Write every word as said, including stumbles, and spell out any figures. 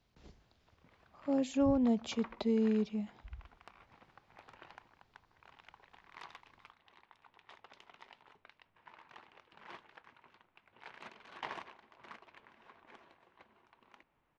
хожу на четыре